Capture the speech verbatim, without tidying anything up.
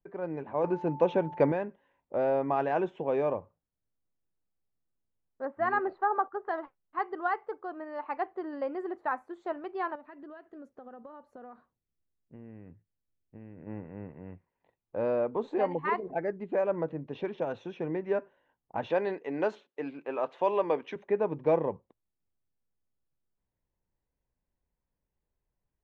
الفكرة ان الحوادث انتشرت كمان آه، مع العيال الصغيرة. بس انا مش فاهمه القصه لحد دلوقتي، ك- من الحاجات اللي نزلت في على السوشيال ميديا انا لحد دلوقتي مستغرباها بصراحه. مم. مم. مم. مم. آه، بص، هي يعني المفروض حاجه. الحاجات دي فعلا ما تنتشرش على السوشيال ميديا، عشان ال- الناس ال- الأطفال لما بتشوف كده بتجرب.